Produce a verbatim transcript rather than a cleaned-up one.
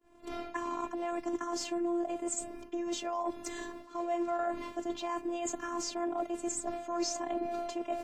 Uh, American astronaut, it is usual. However, for the Japanese astronaut, it is the first time to get